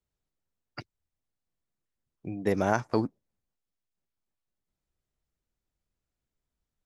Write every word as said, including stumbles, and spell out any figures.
De más, Pau-